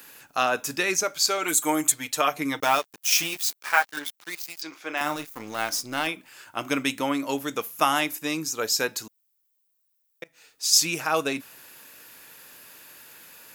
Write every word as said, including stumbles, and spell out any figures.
Uh, today's episode is going to be talking about the Chiefs-Packers preseason finale from last night. I'm going to be going over the five things that I said to see how they